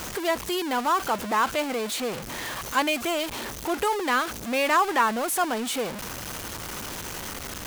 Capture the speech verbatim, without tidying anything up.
વ્યક્તિ નવા કપડાં પહેરે છે અને તે કુટુંબના મેળાવડાનો સમય છે.